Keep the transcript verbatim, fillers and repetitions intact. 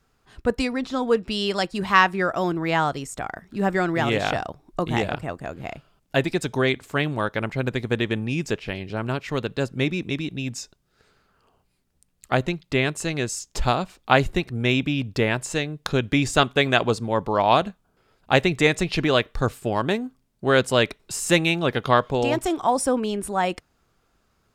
But the original would be like you have your own reality star. You have your own reality yeah. show. Okay, yeah. okay, okay, okay. I think it's a great framework, and I'm trying to think if it even needs a change. I'm not sure that it does. Maybe, maybe it needs... I think dancing is tough. I think maybe dancing could be something that was more broad. I think dancing should be like performing, where it's like singing, like a carpool. Dancing also means like